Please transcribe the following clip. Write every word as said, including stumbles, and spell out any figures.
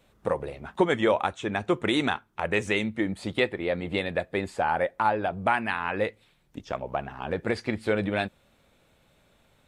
problema. Come vi ho accennato prima, ad esempio in psichiatria mi viene da pensare alla banale, diciamo banale, prescrizione di un